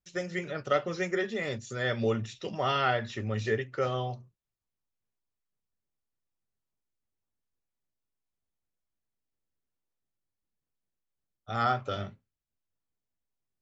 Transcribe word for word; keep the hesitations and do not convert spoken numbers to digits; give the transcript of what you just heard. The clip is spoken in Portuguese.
tem que vir- entrar com os ingredientes, né? Molho de tomate, manjericão. Ah, tá.